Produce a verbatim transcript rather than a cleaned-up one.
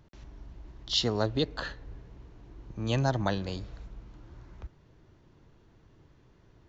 человек ненормальный